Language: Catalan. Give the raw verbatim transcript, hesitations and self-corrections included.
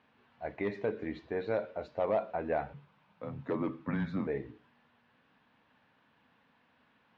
Aquesta tristesa estava allà, en cada presa d'ell.